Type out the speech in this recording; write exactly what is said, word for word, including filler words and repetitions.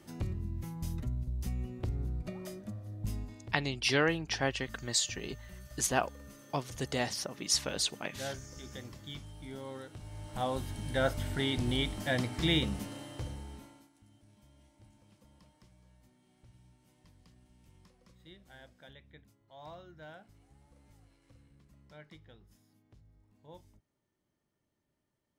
An enduring tragic mystery is that of the death of his first wife. Thus you can keep your house dust-free, neat and clean. See, I have collected all the particles. Hope